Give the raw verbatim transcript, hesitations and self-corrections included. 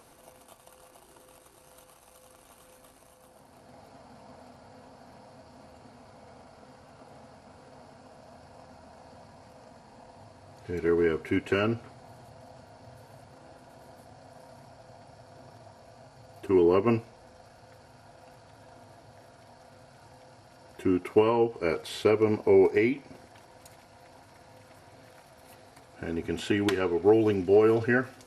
Okay, there we have two ten, two eleven, two twelve at seven oh eight, and you can see we have a rolling boil here.